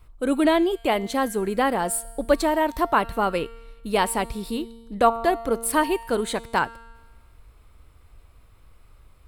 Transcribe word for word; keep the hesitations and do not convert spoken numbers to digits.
रुग्णांनी त्यांच्या जोडीदारास उपचारार्थ पाठवावे यासाठीही डॉक्टर प्रोत्साहित करू शकतात.